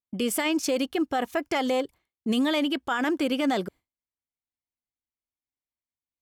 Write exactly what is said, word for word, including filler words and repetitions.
Design ശരിക്കും perfect അല്ലേൽ നിങ്ങൾ എനിക്ക് പണം തിരികെ നൽകും.